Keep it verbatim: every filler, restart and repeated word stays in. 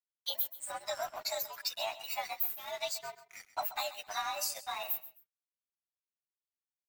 Insbesondere untersuchte er Differentialrechnung auf algebraische Weise.